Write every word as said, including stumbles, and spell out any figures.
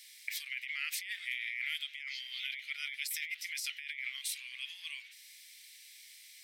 forme di mafie, e noi dobbiamo, nel ricordare queste vittime, sapere che il nostro lavoro